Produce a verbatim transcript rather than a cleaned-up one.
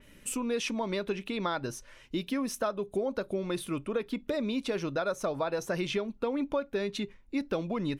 neste momento de queimadas e que o Estado conta com uma estrutura que permite ajudar a salvar essa região tão importante e tão bonita.